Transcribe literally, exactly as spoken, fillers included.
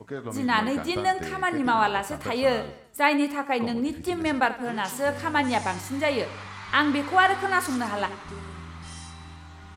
जिनानै दिन नों खामानि मावालासे थायो जायनि थाखाय नोंनि टीम मेम्बारफोरनासो खामानिया बांसिन जायो आं बेखौ आरो खोनासंनो हाला